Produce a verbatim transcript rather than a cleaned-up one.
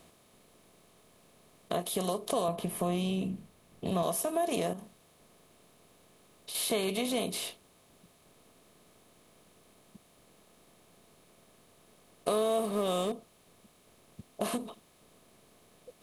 Aqui lotou, aqui foi. Nossa, Maria. Cheio de gente. Aham.